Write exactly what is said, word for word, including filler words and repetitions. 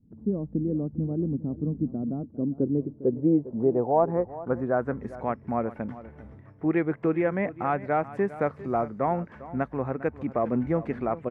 से ऑस्ट्रेलिया लौटने वाले मुसाफिरों की तादाद कम करने की तजवीज़ ज़ेर गौर है। वज़ीर-ए-आज़म स्कॉट मॉरिसन। पूरे विक्टोरिया में आज रात से सख्त लॉकडाउन, नक्ल व हरकत की पाबंदियों के खिलाफ